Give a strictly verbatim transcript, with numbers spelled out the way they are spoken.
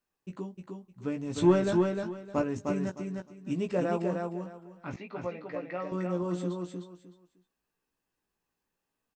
Venezuela, Palestina y Nicaragua, así como el encargado de negocios